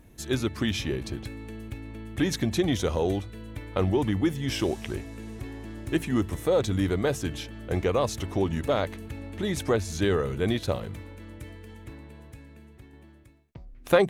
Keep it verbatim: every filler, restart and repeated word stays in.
is appreciated. Please continue to hold, and we'll be with you shortly. If you would prefer to leave a message and get us to call you back, please press zero at any time. Thank you.